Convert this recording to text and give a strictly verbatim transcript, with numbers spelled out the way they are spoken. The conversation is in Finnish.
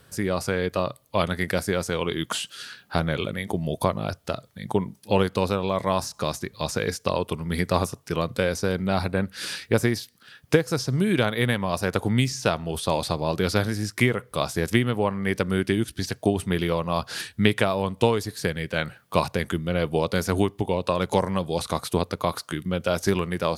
käsiaseita, ainakin käsiase oli yksi hänellä niin kuin mukana, että niin kuin oli todella raskaasti aseistautunut mihin tahansa tilanteeseen nähden. Ja siis Texasissa myydään enemmän aseita kuin missään muussa osavaltiossa, se siis kirkkaasti, että viime vuonna niitä myytiin yksi pilkku kuusi miljoonaa, mikä on toisiksi eniten kaksikymmentä vuoteen. Se huippukohta oli koronavuosi kaksituhattakaksikymmentä, että silloin niitä